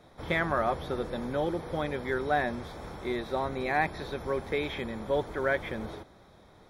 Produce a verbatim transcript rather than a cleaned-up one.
camera up so that the nodal point of your lens is on the axis of rotation in both directions.